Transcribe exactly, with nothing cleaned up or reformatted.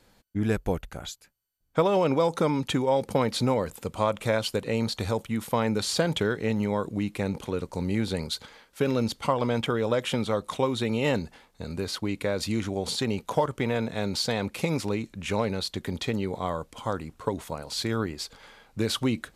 Yle Podcast. Hello and welcome to All Points North, the podcast that aims to help you find the center in your weekend political musings. Finland's parliamentary elections are closing in, and this week, as usual, Sini Korpinen and Sam Kingsley join us to continue our party profile series. This week,